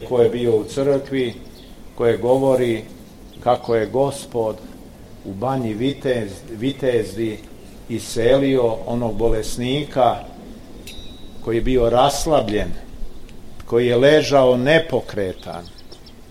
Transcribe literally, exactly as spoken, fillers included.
ko je bio u crkvi, koje govori kako je Gospod u banji Vitez, Vitezdi iselio onog bolesnika koji je bio raslabljen, koji je ležao nepokretan,